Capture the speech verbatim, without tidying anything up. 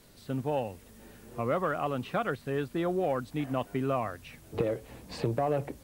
involved. However, Alan Shatter says the awards need not be large. They're symbolic